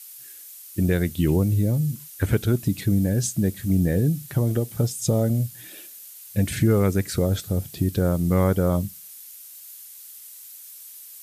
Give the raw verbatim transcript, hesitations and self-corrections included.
in der Region hier. Er vertritt die Kriminellsten der Kriminellen, kann man glaube ich fast sagen. Entführer, Sexualstraftäter, Mörder.